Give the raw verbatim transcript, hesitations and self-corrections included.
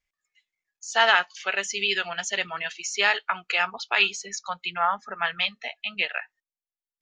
Sadat fue recibido en una ceremonia oficial aunque ambos países continuaban formalmente en guerra.